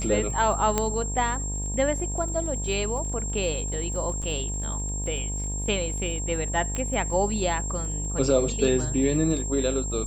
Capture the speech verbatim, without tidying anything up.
claro. a, a Bogotá. De vez en cuando lo llevo porque yo digo, ok, no, de, se, se, de verdad que se agobia con, con O sea, ustedes clima. Viven en el Huila los dos.